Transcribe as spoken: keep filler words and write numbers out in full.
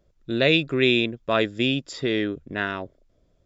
Lay green by V two now.